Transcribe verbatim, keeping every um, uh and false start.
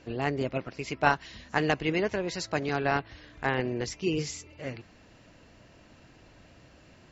Finlàndia per participar en la primera travessa espanyola en esquís.